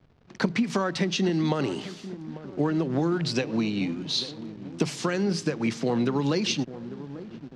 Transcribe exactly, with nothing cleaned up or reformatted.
compete for our attention in money, or in the words that we use, the friends that we form, the relationships.